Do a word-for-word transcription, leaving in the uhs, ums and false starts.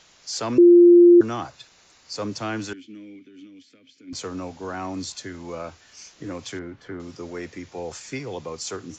some are not. Sometimes there's no there's no substance or no grounds to uh, you know to to the way people feel about certain